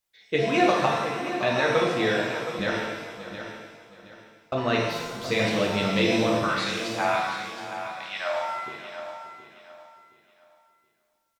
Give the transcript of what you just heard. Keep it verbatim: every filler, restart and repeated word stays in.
If we have a couple and they're both here, and they're unlike circumstance where, like, you know, maybe one person just has, you know